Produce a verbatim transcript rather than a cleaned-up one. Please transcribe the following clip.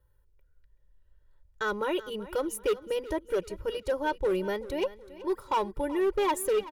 আমাৰ ইনকম ষ্টেটমেণ্টত প্ৰতিফলিত হোৱা পৰিমাণটোৱে মোক সম্পূৰ্ণৰূপে আচৰিত